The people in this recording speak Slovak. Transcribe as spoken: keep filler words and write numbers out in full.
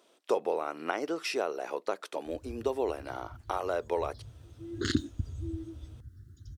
To bola najdlhšia lehota k tomu im dovolená, ale bola...